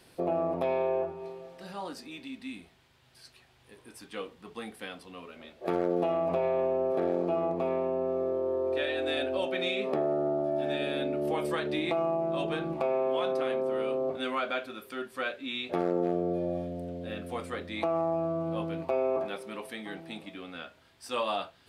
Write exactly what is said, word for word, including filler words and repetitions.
What the hell is E D D? It's a joke. The Blink fans will know what I mean. Okay, and then open E, and then fourth fret D, open, one time through, and then right back to the third fret E, and fourth fret D, open, and that's middle finger and pinky doing that. So uh,